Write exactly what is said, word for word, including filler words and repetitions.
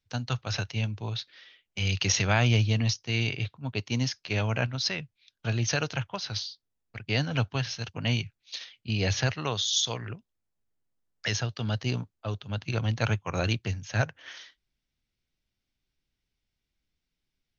tantos pasatiempos, eh, que se vaya y ya no esté, es como que tienes que ahora, no sé, realizar otras cosas, porque ya no lo puedes hacer con ella. Y hacerlo solo es automático, automáticamente recordar y pensar